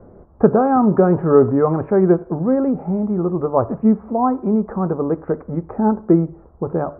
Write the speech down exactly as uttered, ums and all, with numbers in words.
Today I'm going to review, I'm going to show you this really handy little device. If you fly any kind of electric, you can't be without